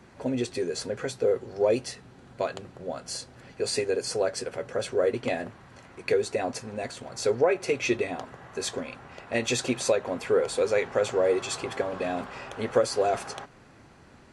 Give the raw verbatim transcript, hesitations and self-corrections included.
Let me just do this. Let me press the right button once. You'll see that it selects it. If I press right again, it goes down to the next one. So right takes you down the screen, and it just keeps cycling through. So as I press right, it just keeps going down, and you press left,